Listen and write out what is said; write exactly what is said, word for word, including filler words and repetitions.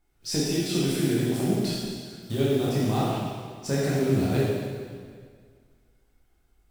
Se till så du fyller din kvot. Gör dina timmar. Sen kan du unna dig.